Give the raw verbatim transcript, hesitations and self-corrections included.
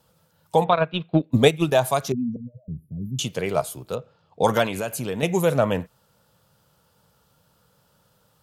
Comparativ cu mediul de afaceri în general, șaizeci și trei la sută, organizațiile neguvernamentale